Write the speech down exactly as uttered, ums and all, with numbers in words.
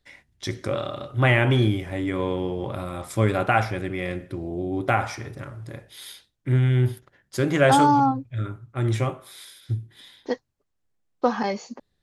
这个迈阿密还有呃佛罗里达大学这边读大学，这样对。嗯，整体来说，嗯，嗯啊，你说，这不好意思。